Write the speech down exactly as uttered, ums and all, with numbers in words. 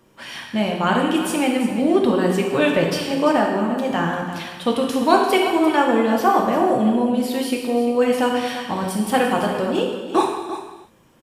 네, 마른 기침에는 무, 도라지, 꿀배 최고라고 합니다. 저도 두 번째 코로나 걸려서 매우 온몸이 쑤시고 해서 어, 진찰을 받았더니 어?